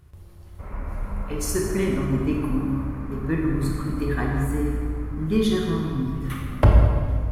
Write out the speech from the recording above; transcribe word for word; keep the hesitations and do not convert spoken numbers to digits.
Elle se plaît dans les décombres, les pelouses clutéralisées, légèrement humides.